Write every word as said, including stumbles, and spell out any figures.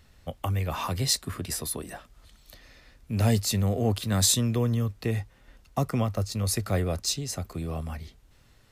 雨が激しく降り注いだ。大地の大きな振動によって悪魔たちの世界は小さく弱まり、